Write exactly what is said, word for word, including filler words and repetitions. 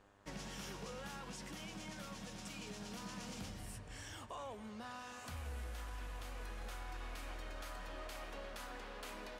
Well, I was clinging on for dear life. Oh my.